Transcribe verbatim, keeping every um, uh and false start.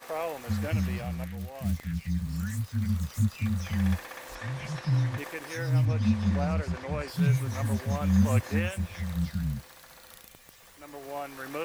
problem is going to be on number one. You can hear how much louder the noise is with number one plugged in. Number one removed.